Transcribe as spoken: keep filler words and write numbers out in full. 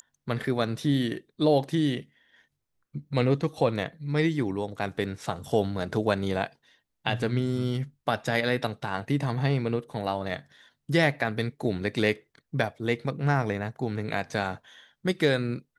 มันคือวันที่โลกที่มนุษย์ทุกคนเนี่ยไม่ได้อยู่รวมกันเป็นสังคมเหมือนทุกวันนี้ละอาอืจจะมีมปัจจัยอะไรต่างๆที่ทำให้มนุษย์ของเราเนี่ยแยกกันเป็นกลุ่มเล็กๆแบบเล็กมากๆเลยนะกลุ่มหนึ่งอาจจะไม่เกิน